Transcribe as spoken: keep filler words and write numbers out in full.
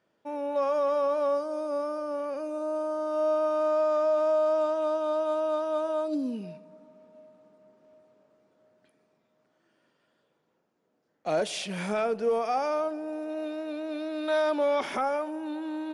أشهد أن محمدًا